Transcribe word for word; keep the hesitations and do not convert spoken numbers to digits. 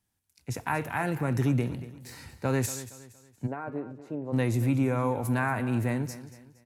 is uiteindelijk maar drie dingen. Dat is na het zien van deze video of na een event